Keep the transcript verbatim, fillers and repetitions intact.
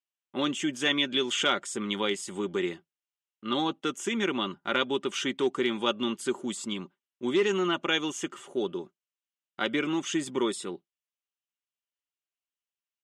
Он чуть замедлил шаг, сомневаясь в выборе. Но Отто Циммерман, работавший токарем в одном цеху с ним, уверенно направился к входу. Обернувшись, бросил: